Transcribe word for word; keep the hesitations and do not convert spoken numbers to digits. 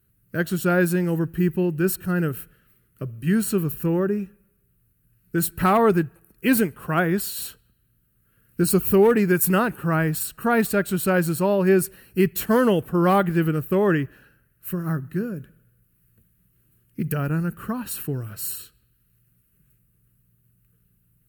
exercising over people this kind of abuse of authority, this power that isn't Christ's, this authority that's not Christ's. Christ exercises all His eternal prerogative and authority for our good. He died on a cross for us.